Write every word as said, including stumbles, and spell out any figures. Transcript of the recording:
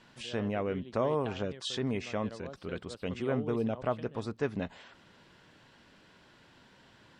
Zawsze miałem to, że trzy miesiące, które tu spędziłem, były naprawdę pozytywne.